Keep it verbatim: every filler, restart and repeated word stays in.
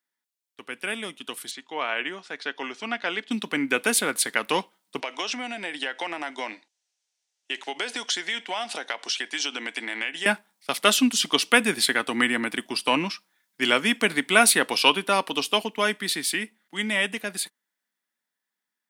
Το πετρέλαιο και το φυσικό αέριο θα εξακολουθούν να καλύπτουν το πενήντα τέσσερα τοις εκατό των παγκόσμιων ενεργειακών αναγκών. Οι εκπομπές διοξιδίου του άνθρακα που σχετίζονται με την ενέργεια θα φτάσουν τους είκοσι πέντε δισεκατομμύρια μετρικούς τόνους, δηλαδή υπερδιπλάσια ποσότητα από το στόχο του άι πι σι σι που είναι έντεκα δισεκατομμύρια.